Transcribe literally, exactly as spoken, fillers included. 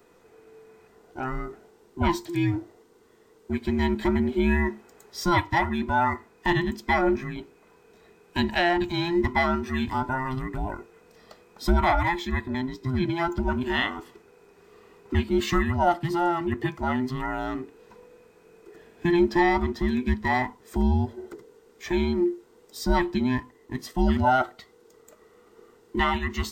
Uh, west view. We can then come in here, select that rebar, edit its boundary, and add in the boundary of our other door. So what I would actually recommend is deleting out the one you have, making sure your lock is on, your pick lines are on, hitting tab until you get that full chain, selecting it, it's fully locked. Now you're just